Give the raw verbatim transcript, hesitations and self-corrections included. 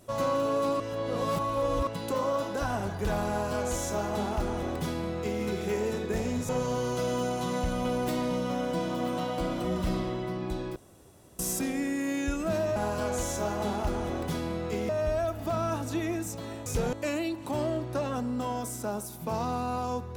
Toda graça e redenção se graça e levardes em conta nossas faltas.